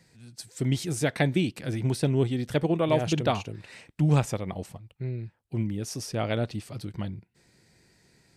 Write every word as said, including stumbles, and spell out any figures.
für mich ist es ja kein Weg. Also ich muss ja nur hier die Treppe runterlaufen, ja, stimmt, bin da. Stimmt. Du hast ja dann Aufwand. Hm. Und mir ist es ja relativ, also ich meine,